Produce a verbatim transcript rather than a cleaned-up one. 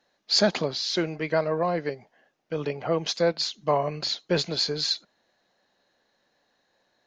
Settlers soon began arriving, building homesteads, barns, businesses.